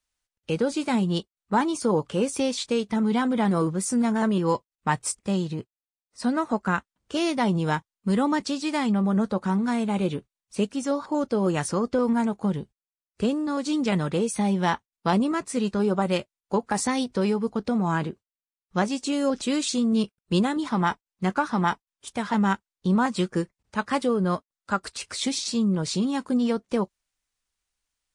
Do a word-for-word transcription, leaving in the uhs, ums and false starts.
江戸時代に和二曽を形成していた村々の産砂神を祀っている。その他、境内には室町時代のものと考えられる石造宝塔や僧塔が残る。天王神社の例祭は和二祭りと呼ばれ、五火祭と呼ぶこともある。和地中を中心に南浜、中浜、北浜、今宿、高城の各地区出身の神役によって